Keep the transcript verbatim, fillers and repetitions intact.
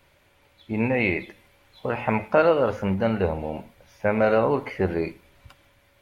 Yenna-yi-d: ur ḥemmeq ara ɣer temda n lehmum, tamara ur k-terri.